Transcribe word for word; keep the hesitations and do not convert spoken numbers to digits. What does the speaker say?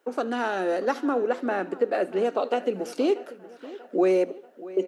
معروفة انها لحمة ولحمة بتبقى اللي هي تقطيعة البفتيك، و